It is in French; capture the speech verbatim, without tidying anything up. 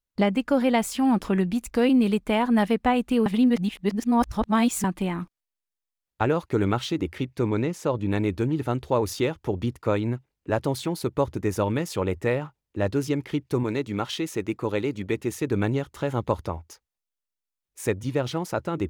La décorrélation entre le Bitcoin et l'Ether n'avait pas été au vingt et un. Alors que le marché des crypto-monnaies sort d'une année deux mille vingt-trois haussière pour Bitcoin, l'attention se porte désormais sur l'Ether. La deuxième crypto-monnaie du marché s'est décorrélée du B T C de manière très importante. Cette divergence atteint des